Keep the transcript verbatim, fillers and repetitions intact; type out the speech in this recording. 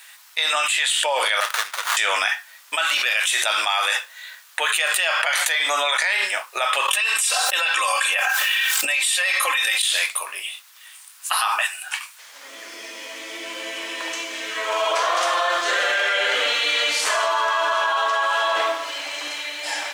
e non ci esporre alla tentazione, ma liberaci dal male, poiché a te appartengono il regno, la potenza e la gloria, nei secoli dei secoli. Amen.